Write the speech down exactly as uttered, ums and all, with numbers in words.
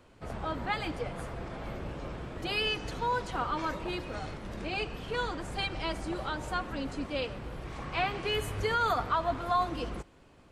Of villages. They torture our people. They kill the same as you are suffering today. And they steal our belongings.